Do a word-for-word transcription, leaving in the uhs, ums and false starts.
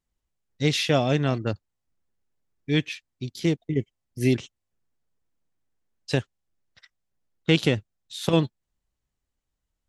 Eşya aynı anda. Üç, iki, bir. Zil. Tüh. Peki. Son.